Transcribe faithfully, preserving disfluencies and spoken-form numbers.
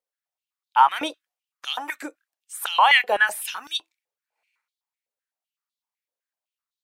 甘み、弾力、爽やかな酸味。